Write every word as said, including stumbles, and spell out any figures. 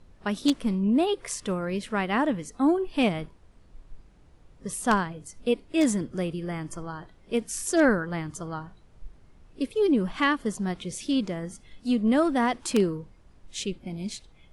Why, he can make stories right out of his own head. Besides, it isn't Lady Lancelot, it's Sir Lancelot. If you knew half as much as he does, you'd know that too, she finished,